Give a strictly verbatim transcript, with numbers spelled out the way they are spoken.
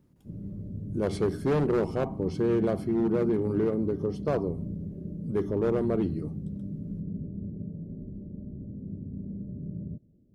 La sección roja posee la figura de un león de costado, de color amarillo.